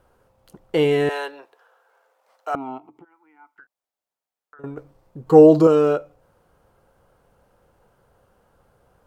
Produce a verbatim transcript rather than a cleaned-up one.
And um, apparently after Golda